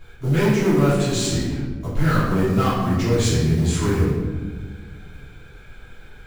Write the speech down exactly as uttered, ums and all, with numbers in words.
The major left his seat, apparently not rejoicing in his freedom.